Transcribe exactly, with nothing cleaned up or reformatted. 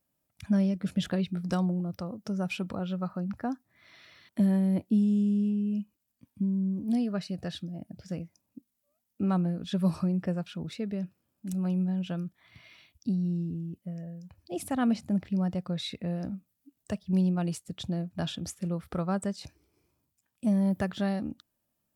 No i jak już mieszkaliśmy w domu, no to, to zawsze była żywa choinka. I no i właśnie też my tutaj mamy żywą choinkę zawsze u siebie z moim mężem i, i staramy się ten klimat jakoś taki minimalistyczny w naszym stylu wprowadzać. Także